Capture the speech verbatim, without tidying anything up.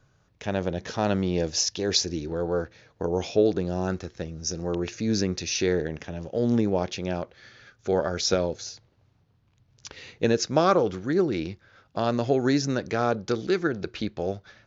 kind of an economy of scarcity where we're where we're holding on to things and we're refusing to share and kind of only watching out for ourselves. And it's modeled really on the whole reason that God delivered the people